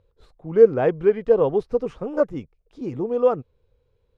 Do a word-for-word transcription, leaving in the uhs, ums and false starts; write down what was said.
স্কুলের লাইব্রেরিটার অবস্থা তো সাংঘাতিক। কি এলোমেলো আর